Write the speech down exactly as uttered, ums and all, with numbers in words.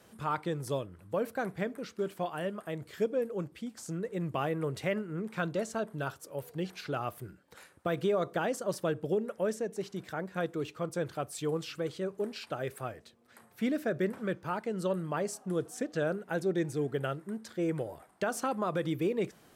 Parkinson. Wolfgang Pempe spürt vor allem ein Kribbeln und Pieksen in Beinen und Händen, kann deshalb nachts oft nicht schlafen. Bei Georg Geis aus Waldbrunn äußert sich die Krankheit durch Konzentrationsschwäche und Steifheit. Viele verbinden mit Parkinson meist nur Zittern, also den sogenannten Tremor. Das haben aber die wenigsten.